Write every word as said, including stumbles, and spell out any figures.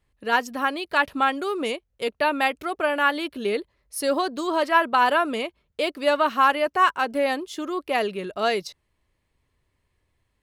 राजधानी काठमाण्डूमे एकटा मेट्रो प्रणालीक लेल सेहो दू हजार बारह मे एक व्यवहार्यता अध्ययन शुरू कयल गेल अछि।